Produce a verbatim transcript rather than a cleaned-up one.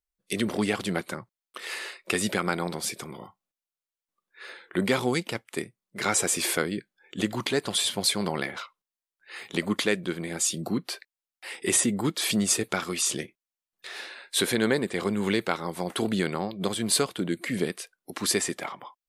et du brouillard du matin, quasi permanent dans cet endroit. Le garoé captait, grâce à ses feuilles, les gouttelettes en suspension dans l'air. Les gouttelettes devenaient ainsi gouttes, et ces gouttes finissaient par ruisseler. Ce phénomène était renouvelé par un vent tourbillonnant dans une sorte de cuvette où poussait cet arbre.